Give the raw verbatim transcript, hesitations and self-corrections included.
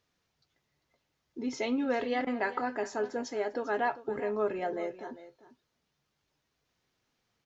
Diseinu berriaren gakoak azaltzen saiatu gara hurrengo orrialdeetan.